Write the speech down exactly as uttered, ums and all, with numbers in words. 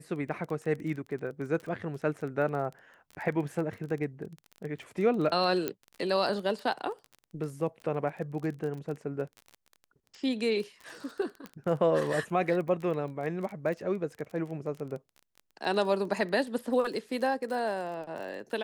بحسه بيضحك وهو سايب ايده كده، بالذات في اخر المسلسل ده. انا بحبه المسلسل الاخير ده جدا. شفتيه ولا لا؟ اه ال- اللي هو اشغال شقة. بالظبط، انا بحبه جدا المسلسل ده. في جي. اه، واسماء جلال برضو، انا مع اني ما بحبهاش قوي بس كانت حلوه في المسلسل ده. انا برضو بحبهاش، بس هو الافيه ده كده طلع